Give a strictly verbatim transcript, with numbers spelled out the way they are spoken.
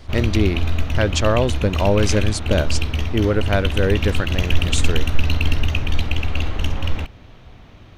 Indeed, had Charles been always at his best, he would have had a very different name in history.